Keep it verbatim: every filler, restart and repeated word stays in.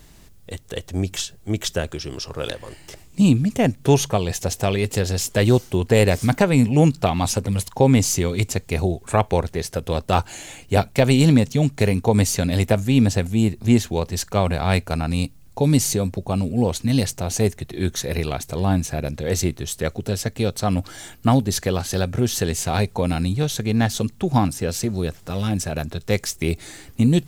että, että miksi, miksi tämä kysymys on relevantti. Niin, miten tuskallista sitä oli itse asiassa sitä juttua tehdä? Että mä kävin lunttaamassa tämmöistä komissio-itsekehu-raportista tuota, ja kävi ilmi, että Junckerin komission, eli tämän viimeisen vi- viisivuotiskauden aikana, niin komissio on pukannut ulos neljäsataaseitsemänkymmentäyksi erilaista lainsäädäntöesitystä, ja kuten säkin oot saanut nautiskella siellä Brysselissä aikoinaan, niin joissakin näissä on tuhansia sivuja tätä lainsäädäntötekstiä, niin nyt